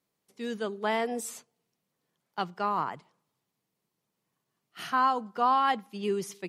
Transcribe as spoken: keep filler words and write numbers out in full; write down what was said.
through the lens of God. How God views